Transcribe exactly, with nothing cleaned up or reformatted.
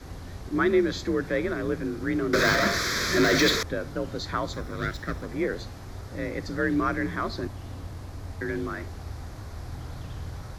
My name is Stuart Fagan. I live in Reno, Nevada, and I just uh, built this house over the last couple of years. Uh, it's a very modern house, and in my